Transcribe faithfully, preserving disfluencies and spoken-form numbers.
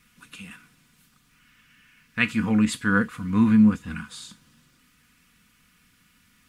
we can. Thank you, Holy Spirit, for moving within us.